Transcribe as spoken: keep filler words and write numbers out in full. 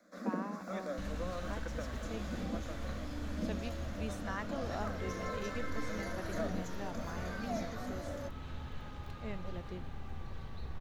bare om praktiske ting. Så vi, vi snakkede om det, men ikke på sådan en, hvor det handler om mig og min proces. Øhm, eller det